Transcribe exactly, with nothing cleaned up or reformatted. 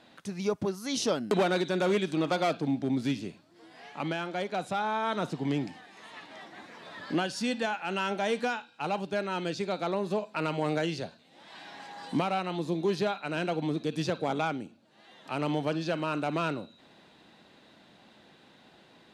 to the opposition. Bwana Kitendawili tunataka tumpumzishe. Amehangaika sana siku mingi. Na shida anahangaika, alafu tena ameshika Kalonzo anamhangaisha. Mara anamzungusha, anaenda kumketisha kwa lami. Anamfanyisha maandamano.